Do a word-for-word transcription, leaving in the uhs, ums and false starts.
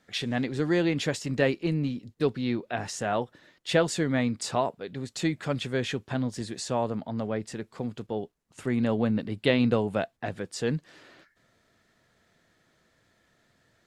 And it was a really interesting day in the W S L. Chelsea remained top, but there was two controversial penalties which saw them on the way to the comfortable three nil win that they gained over Everton.